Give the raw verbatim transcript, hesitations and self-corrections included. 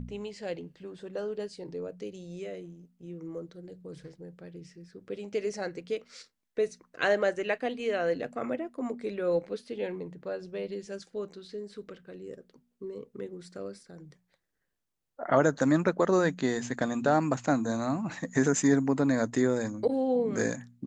optimizar incluso la duración de batería y, y un montón de cosas. Me parece súper interesante que, pues, además de la calidad de la cámara, como que luego posteriormente puedas ver esas fotos en súper calidad. Me, me gusta bastante. Ahora también recuerdo de que se calentaban bastante, ¿no? Ese sí es el punto negativo del, Uh, de,